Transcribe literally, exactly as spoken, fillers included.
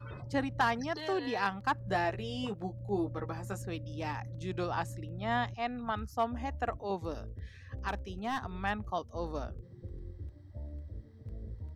Ceritanya tuh diangkat dari buku berbahasa Swedia. Judul aslinya En man som heter Ove. Artinya A Man Called Ove.